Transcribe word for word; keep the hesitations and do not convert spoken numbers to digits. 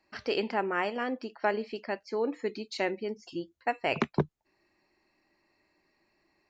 machte Inter Mailand die Qualifikation für die Champions League perfekt.